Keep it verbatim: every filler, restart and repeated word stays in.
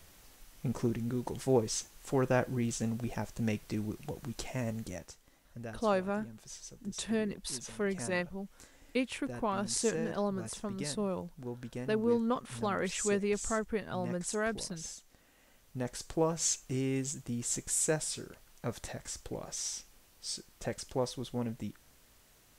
including Google Voice. For that reason, we have to make do with what we can get. And that's Clover, turnips, for example, each require certain said, elements from begin. the soil. We'll they will not flourish six. where the appropriate elements Next are absent. Plus. Next Plus is the successor of Text Plus. So Text Plus was one of the